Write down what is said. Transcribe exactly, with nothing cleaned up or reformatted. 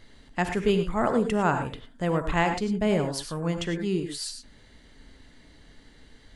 After being partly dried, they were packed in bales for winter use.